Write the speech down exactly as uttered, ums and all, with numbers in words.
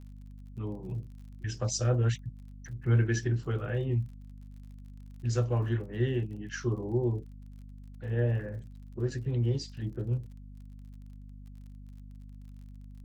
no mês passado, acho que foi a primeira vez que ele foi lá e eles aplaudiram ele, ele chorou. É coisa que ninguém explica, né?